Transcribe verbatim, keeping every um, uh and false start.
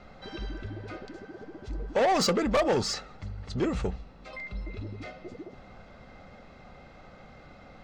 Oh, so many bubbles! It's beautiful.